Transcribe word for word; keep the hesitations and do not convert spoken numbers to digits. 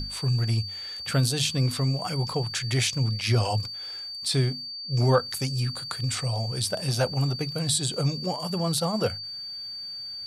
from really transitioning from what I would call traditional job to work that you could control? Is that is that one of the big bonuses? And what other ones are there?